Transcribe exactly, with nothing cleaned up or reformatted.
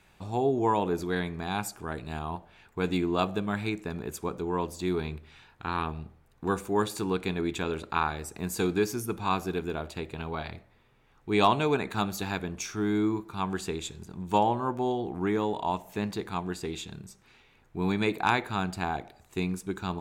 The whole world is wearing masks right now. Whether you love them or hate them, it's what the world's doing. Um, we're forced to look into each other's eyes. And so this is the positive that I've taken away. We all know when it comes to having true conversations, vulnerable, real, authentic conversations, when we make eye contact, things become